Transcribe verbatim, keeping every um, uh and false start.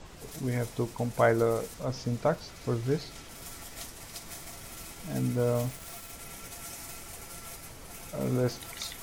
we have to compile a, a syntax for this, and uh, uh, let's